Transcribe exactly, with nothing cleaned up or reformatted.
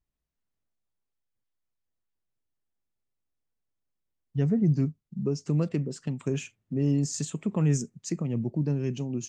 Il y avait les deux, base tomate et base crème fraîche. Mais c'est surtout quand les, tu sais, quand il y a beaucoup d'ingrédients dessus.